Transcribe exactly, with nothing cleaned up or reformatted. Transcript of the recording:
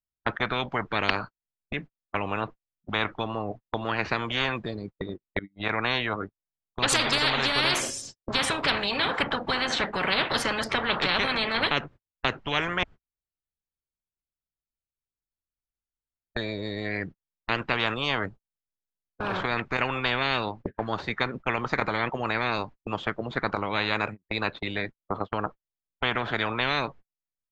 más que todo pues para, sí, para lo menos ver cómo, cómo es ese ambiente en el que, que vivieron ellos. O sea, ya, ya, es, ya es un camino que tú puedes recorrer, o sea, no está bloqueado es que ni nada. Actualmente, eh, antes había nieve. Ah. Eso antes era un nevado, como si Colombia se catalogan como nevado. No sé cómo se cataloga allá en Argentina, Chile, toda esa zona, pero sería un nevado.